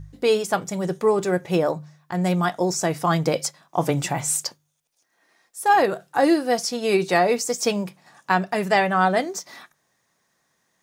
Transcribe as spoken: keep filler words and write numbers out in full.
be something with a broader appeal, and they might also find it of interest. So over to you, Jo, sitting um, over there in Ireland.